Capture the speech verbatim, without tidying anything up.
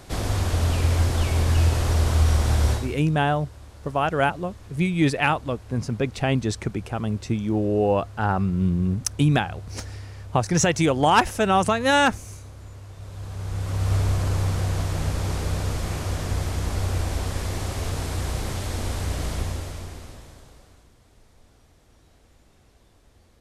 The email provider, Outlook. If you use Outlook, then some big changes could be coming to your um, email. I was going to say to your life, and I was like, nah.